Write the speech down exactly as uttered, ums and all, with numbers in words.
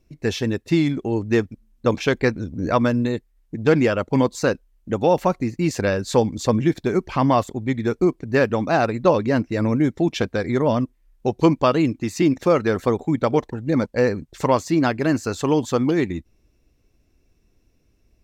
inte känner till och det, de försöker ja, men, dölja det på något sätt. Det var faktiskt Israel som, som lyfte upp Hamas och byggde upp där de är idag egentligen, och nu fortsätter Iran och pumpar in till sin fördel för att skjuta bort problemet eh, från sina gränser så långt som möjligt.